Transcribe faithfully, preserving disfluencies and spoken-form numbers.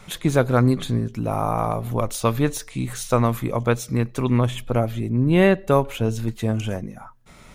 Polityki zagranicznej dla władz sowieckich stanowi obecnie trudność prawie nie do przezwyciężenia